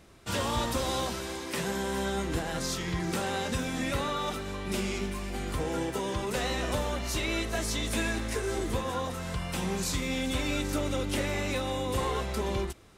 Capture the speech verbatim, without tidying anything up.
星に届けようと